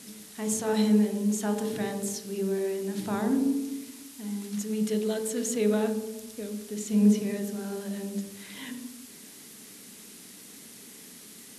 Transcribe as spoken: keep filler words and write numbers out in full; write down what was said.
I saw him in south of France. We were in a farm, and we did lots of seva, you know, the sings here as well, and